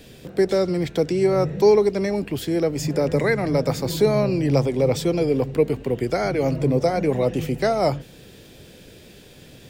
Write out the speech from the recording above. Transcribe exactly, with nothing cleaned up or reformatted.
Carpeta administrativa, todo lo que tenemos, inclusive la visita a terreno, en la tasación y las declaraciones de los propios propietarios ante notarios ratificadas.